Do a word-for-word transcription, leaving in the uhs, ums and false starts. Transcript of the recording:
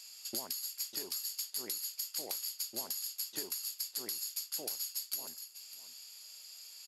One, two, three, four. One, two, three, four. One.